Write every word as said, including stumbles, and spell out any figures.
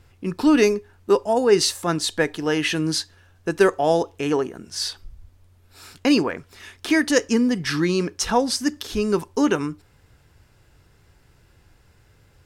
including the always fun speculations that they're all aliens. Anyway, Kirta in the dream tells the king of Udum